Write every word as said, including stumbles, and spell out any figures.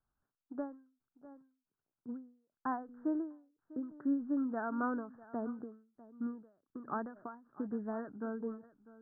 then then we are actually increasing the amount of spending needed in order for us to develop buildings